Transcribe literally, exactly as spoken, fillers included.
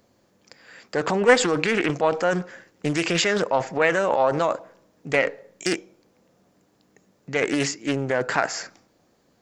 The Congress will give important indications of whether or not that it that is in the cards.